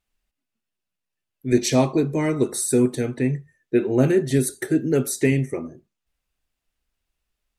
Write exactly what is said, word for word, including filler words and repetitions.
The chocolate bar looked so tempting that Leonard just couldn't abstain from it.